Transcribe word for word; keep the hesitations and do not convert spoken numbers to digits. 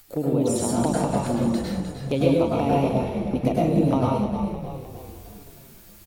kuluessa on tapahtunut ja joka päivä, mitä yli aina.